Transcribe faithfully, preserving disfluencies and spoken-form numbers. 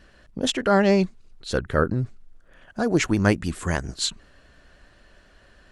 "Mister Darnay," said Carton, "I wish we might be friends."